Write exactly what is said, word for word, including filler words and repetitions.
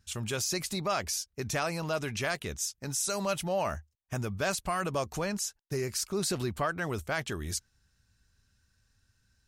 from just sixty bucks, Italian leather jackets, and so much more. And the best part about Quince, they exclusively partner with factories.